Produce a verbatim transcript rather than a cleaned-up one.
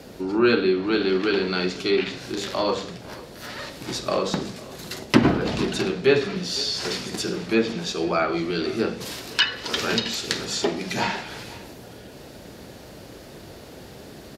Really, really, really nice cage. This is awesome. It's awesome. Let's get to the business. Let's get to the business of why we really here. All right, so let's see what we got.